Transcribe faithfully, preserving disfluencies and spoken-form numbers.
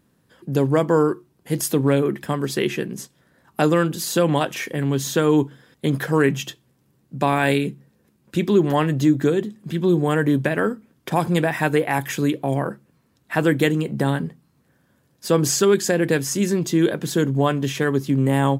the rubber hits the road conversations. I learned so much and was so encouraged by people who want to do good, people who want to do better, talking about how they actually are, how they're getting it done. So I'm so excited to have season two, episode one to share with you now.